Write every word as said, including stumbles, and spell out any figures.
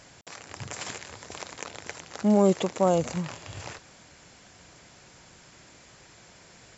Мой тупая-то.